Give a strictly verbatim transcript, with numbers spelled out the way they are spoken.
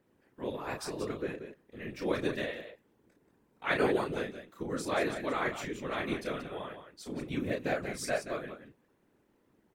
relax a little bit, and enjoy the day. I know one thing, Coors Light is what I choose when I need to unwind. So when you hit that reset button,